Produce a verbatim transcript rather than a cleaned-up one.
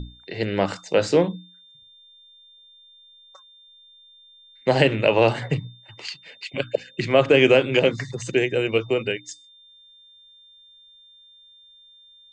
hinmacht, weißt du? Nein, aber ich, ich, mag- ich mag deinen Gedankengang, dass du direkt an den Balkon denkst.